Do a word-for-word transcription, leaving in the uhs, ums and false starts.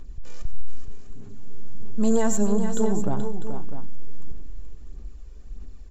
Меня зовут Дура.